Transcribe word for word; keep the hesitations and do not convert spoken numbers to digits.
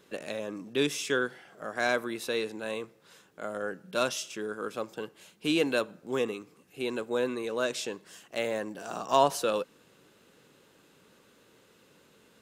and Duscher, or however you say his name, or Duscher or something, he ended up winning. He ended up winning the election, and uh, also